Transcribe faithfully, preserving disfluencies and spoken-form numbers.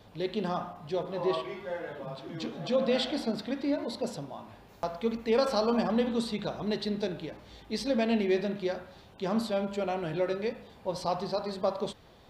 लेकिन हाँ, जो अपने देश जो, जो देश की संस्कृति है उसका सम्मान है, क्योंकि तेरह सालों में हमने भी कुछ सीखा, हमने चिंतन किया, इसलिए मैंने निवेदन किया कि हम स्वयं चुनाव नहीं लड़ेंगे और साथ ही साथ इस बात को